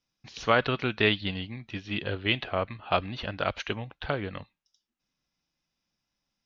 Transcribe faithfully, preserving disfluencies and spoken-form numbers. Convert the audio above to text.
Zwei Drittel derjenigen, die Sie erwähnt haben, haben nicht an der Abstimmung teilgenommen.